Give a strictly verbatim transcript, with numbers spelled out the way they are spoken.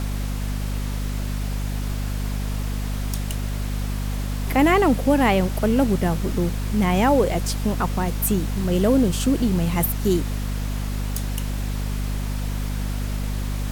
Ƙananan korayen ƙwallo guda huɗu na yawo a cikin akwati mai launin shuɗi mai haske.